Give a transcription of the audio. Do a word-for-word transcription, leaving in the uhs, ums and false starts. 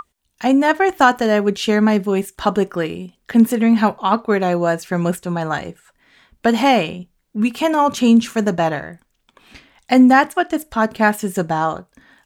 I never thought that I would share my voice publicly, considering how awkward I was for most of my life. But hey, we can all change for the better. And that's what this podcast is about.